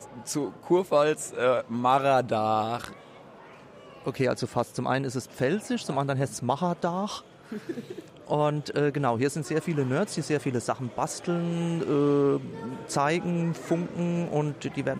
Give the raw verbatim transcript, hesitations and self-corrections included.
zu Kurpfalz äh, Maradach. Okay, also fast. Zum einen ist es pfälzisch, zum anderen heißt es Maradach. Und äh, genau, hier sind sehr viele Nerds, die sehr viele Sachen basteln, äh, zeigen, funken und die werden